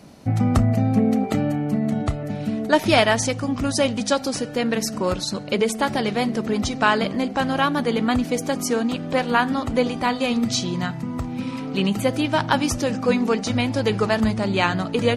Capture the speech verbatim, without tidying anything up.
La fiera si è conclusa il diciotto settembre scorso ed è stata l'evento principale nel panorama delle manifestazioni per l'anno dell'Italia in Cina. L'iniziativa ha visto il coinvolgimento del governo italiano e di